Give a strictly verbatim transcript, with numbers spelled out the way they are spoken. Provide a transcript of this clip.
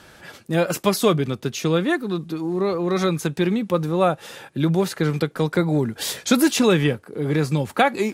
способен этот человек. Уроженца Перми подвела любовь, скажем так, к алкоголю. Что это за человек, Грязнов? Как,